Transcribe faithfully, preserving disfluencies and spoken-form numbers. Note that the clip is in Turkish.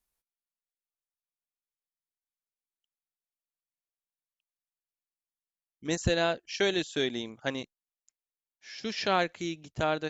Mesela şöyle söyleyeyim, hani şu şarkıyı gitarda